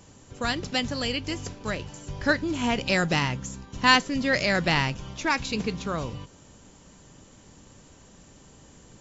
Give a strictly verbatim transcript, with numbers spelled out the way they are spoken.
front ventilated disc brakes, curtain head airbags, passenger airbag, traction control.